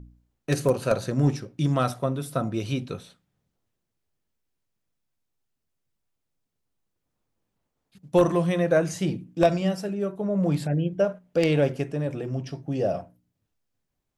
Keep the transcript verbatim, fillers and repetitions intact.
esforzarse mucho, y más cuando están viejitos. Por lo general, sí. La mía ha salido como muy sanita, pero hay que tenerle mucho cuidado.